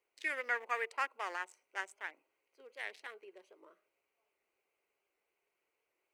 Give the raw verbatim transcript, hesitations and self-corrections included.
Do you remember what we talked about last last time? 住在上帝的什么？